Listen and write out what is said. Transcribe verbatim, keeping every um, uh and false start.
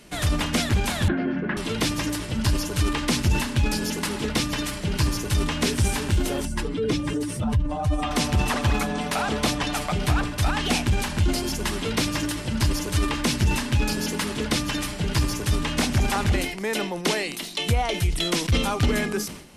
I make minimum wage. Yeah, you do. I wear this.